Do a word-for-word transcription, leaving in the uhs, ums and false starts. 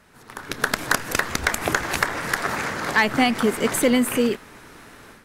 I thank His Excellency